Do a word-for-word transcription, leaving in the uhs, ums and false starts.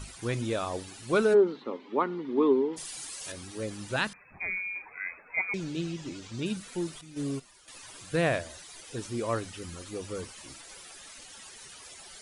when ye are willers of one will, and when that need is needful to you, there is the origin of your virtue.